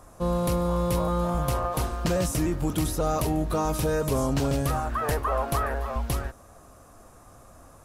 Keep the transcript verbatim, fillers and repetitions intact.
Merci pour tout ça ou qu'a fait bon moi.